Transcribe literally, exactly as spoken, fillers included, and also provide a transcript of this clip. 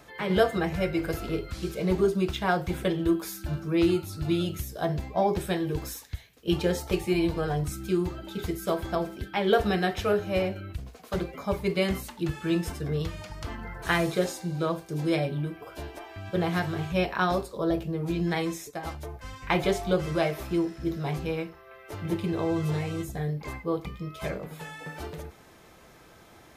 I love my hair because it, it enables me to try out different looks, braids, wigs, and all different looks. It just takes it in well and still keeps itself healthy. I love my natural hair for the confidence it brings to me. I just love the way I look when I have my hair out or like in a really nice style. I just love the way I feel with my hair looking all nice and well taken care of.